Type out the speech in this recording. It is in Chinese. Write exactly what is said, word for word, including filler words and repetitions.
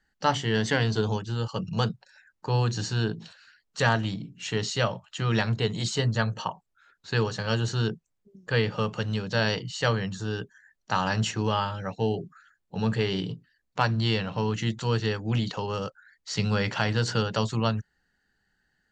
大学的校园生活就是很闷，过后只是家里学校就两点一线这样跑，所以我想要就是可以和朋友在校园就是打篮球啊，然后我们可以半夜然后去做一些无厘头的行为，开着车到处乱